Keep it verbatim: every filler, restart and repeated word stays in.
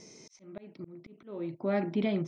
Zenbait multiplo ohikoak dira